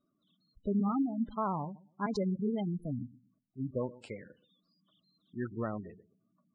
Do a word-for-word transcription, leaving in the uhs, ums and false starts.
But Mom and Paul, I didn't do anything. We don't care. You're grounded.